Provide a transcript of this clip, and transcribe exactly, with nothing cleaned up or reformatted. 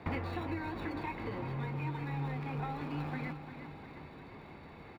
It's Shelby Rose from Texas. My family and I want to thank all of you for your